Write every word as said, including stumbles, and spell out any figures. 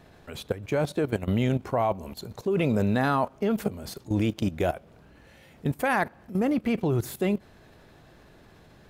digestive and immune problems, including the now infamous leaky gut. In fact, many people who think